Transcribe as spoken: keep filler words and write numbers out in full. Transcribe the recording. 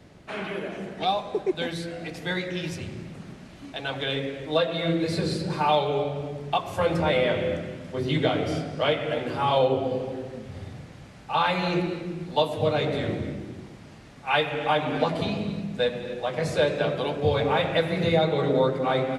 How do you do that? Well, there's, it's very easy. And I'm going to let you, this is how upfront I am with you guys, right? And how I love what I do. I, I'm lucky that, like I said, that little boy, I, every day I go to work, I